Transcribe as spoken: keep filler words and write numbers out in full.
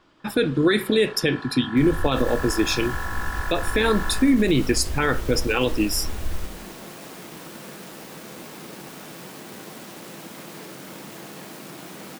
Stafford briefly attempted to unify the opposition, but found too many disparate personalities.